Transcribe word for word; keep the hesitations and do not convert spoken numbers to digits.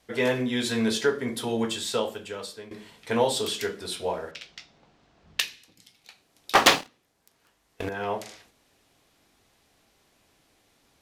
Again, using the stripping tool, which is self-adjusting, you can also strip this wire. And now